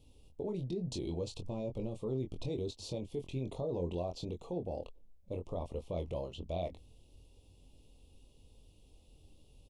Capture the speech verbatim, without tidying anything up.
But what he did do was to buy up enough early potatoes to send fifteen carload lots into Cobalt at a profit of five dollars a bag.